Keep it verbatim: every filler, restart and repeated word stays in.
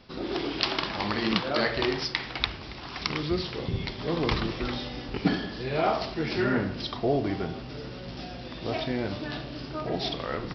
How many yeah. decades? What is this from? Love those Hoopers. Yeah, for sure. Mm, it's cold even. Left hand. Polestar.